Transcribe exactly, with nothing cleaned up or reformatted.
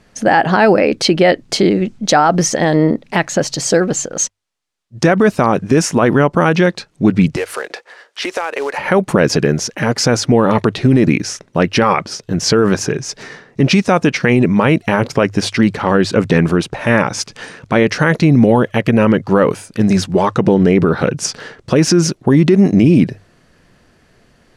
that highway to get to jobs and access to services. Deborah thought this light rail project would be different. She thought it would help residents access more opportunities, like jobs and services. And she thought the train might act like the streetcars of Denver's past by attracting more economic growth in these walkable neighborhoods, places where you didn't need